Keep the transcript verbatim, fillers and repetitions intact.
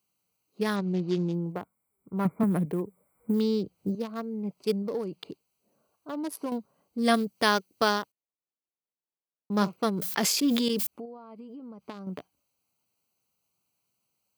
ꯌꯥꯝꯅ ꯌꯦꯡꯅꯤꯡꯕ ꯃꯐꯝ ꯑꯗꯨ ꯃꯤ ꯌꯥꯝꯅ ꯆꯤꯟꯕ ꯑꯣꯏꯈꯤ, ꯑꯃꯁꯨꯡ ꯂꯝꯇꯥꯛꯄ ꯃꯐꯝ ꯑꯁꯤꯒꯤ ꯄꯨꯋꯥꯔꯤꯒꯤ ꯃꯇꯥꯡꯗ